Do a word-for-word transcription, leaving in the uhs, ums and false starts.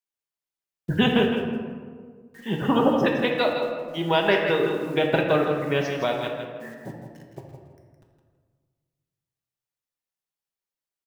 Maksudnya kok gimana itu? Nggak terkoordinasi banget.